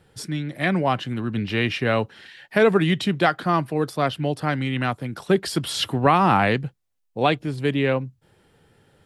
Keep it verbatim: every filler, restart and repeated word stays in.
listening and watching the Ruben J Show, head over to youtube.com forward slash multimedia mouth and click subscribe. Like this video,